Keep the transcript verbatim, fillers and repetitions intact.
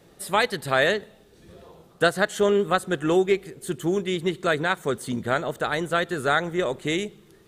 Der zweite Teil, das hat schon was mit Logik zu tun, die ich nicht gleich nachvollziehen kann. Auf der einen Seite sagen wir, okay,